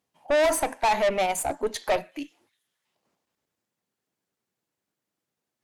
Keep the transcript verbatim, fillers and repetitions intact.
हो सकता है मैं ऐसा कुछ करती।